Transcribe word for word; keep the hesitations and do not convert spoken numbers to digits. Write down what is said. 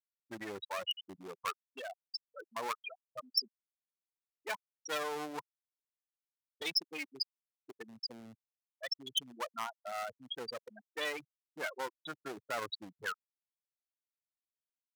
studio slash studio person. Yeah, like my workshop. Yeah, so basically just getting some exposition and whatnot. Uh, he shows up the next day. Yeah, well, just to establish the character.